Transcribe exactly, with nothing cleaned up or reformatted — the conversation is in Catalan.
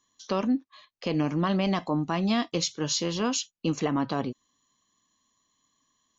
trastorn que normalment acompanya els processos inflamatoris.